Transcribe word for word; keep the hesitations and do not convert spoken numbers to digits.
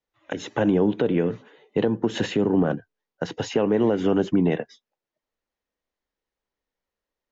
A Hispània Ulterior eren possessió romana, especialment les zones mineres.